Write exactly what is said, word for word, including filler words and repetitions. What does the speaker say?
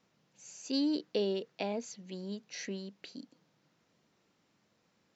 C A S V three P